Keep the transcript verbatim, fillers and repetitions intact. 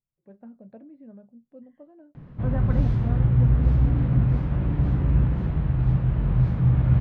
dispuestas a contarme y si no me cuentan, pues no pasa nada. O sea, por ejemplo, yo